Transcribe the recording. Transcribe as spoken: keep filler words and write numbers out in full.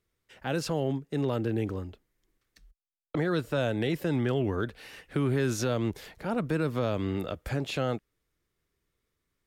at his home in London, England. I'm here with uh, Nathan Millward, who has um, got a bit of um, a penchant